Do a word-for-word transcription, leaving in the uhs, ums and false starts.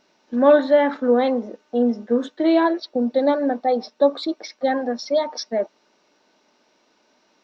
Molts efluents industrials contenen metalls tòxics que han de ser extrets.